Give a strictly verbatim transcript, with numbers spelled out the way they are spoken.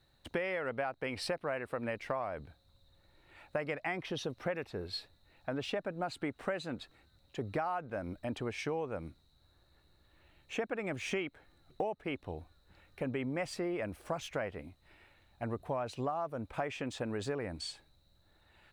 despair about being separated from their tribe. They get anxious of predators, and the shepherd must be present to guard them and to assure them. Shepherding of sheep or people can be messy and frustrating and requires love and patience and resilience.